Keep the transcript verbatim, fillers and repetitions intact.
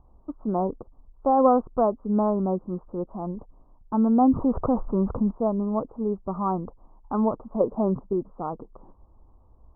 to make, farewell spreads and merry-makings to attend, and momentous questions concerning what to leave behind and what to take home to be decided.